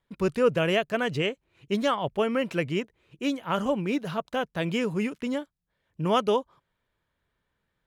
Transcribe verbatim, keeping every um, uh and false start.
ᱯᱟᱹᱛᱭᱟᱹᱣ ᱫᱟᱲᱮᱭᱟᱜ ᱠᱟᱱᱟ ᱡᱮ ᱤᱧᱟᱹᱜ ᱮᱯᱚᱭᱮᱱᱴᱢᱮᱱᱴ ᱞᱟᱹᱜᱤᱫ ᱤᱧ ᱟᱨᱦᱚᱸ ᱢᱤᱫ ᱦᱟᱯᱛᱟ ᱛᱟᱸᱜᱤᱭ ᱦᱩᱭᱩᱜ ᱛᱤᱧᱟ ? ᱱᱚᱶᱟ ᱫᱚ